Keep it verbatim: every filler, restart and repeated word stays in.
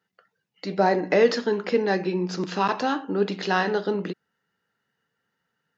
Die beiden älteren Kinder gingen zum Vater, nur die kleineren blieben.